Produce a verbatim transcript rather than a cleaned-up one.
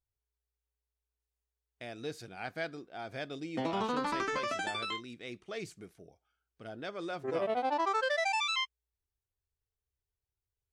And listen, I've had to, I've had to leave, I shouldn't say places, I've had to leave a place before, but I never left God.